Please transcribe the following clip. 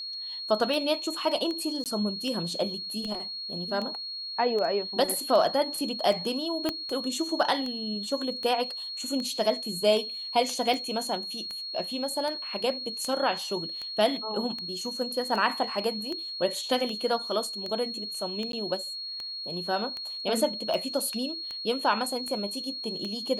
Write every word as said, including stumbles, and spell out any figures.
فطبيعي ان هي تشوف حاجه انت اللي صممتيها مش قلدتيها، يعني فاهمه. ايوه ايوه بس فهمك. فوقتها انت بتقدمي وبت... وبيشوفوا بقى الشغل بتاعك، بيشوفوا انت اشتغلتي ازاي، هل اشتغلتي مثلا في في في مثلا حاجات بتسرع الشغل، فهل اه هم بيشوفوا انت مثلا عارفه الحاجات دي ولا بتشتغلي كده وخلاص مجرد انت بتصممي وبس، يعني فاهمه. يعني مثلا فهمت. بتبقى في تصميم ينفع مثلا انت لما تيجي تنقليه كده